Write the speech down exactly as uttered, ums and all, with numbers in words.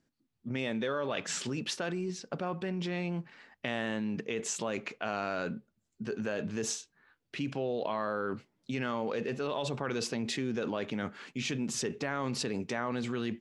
man, there are like sleep studies about binging, and it's like uh, th- that this people are, you know, it, it's also part of this thing too, that like, you know, you shouldn't sit down. Sitting down is really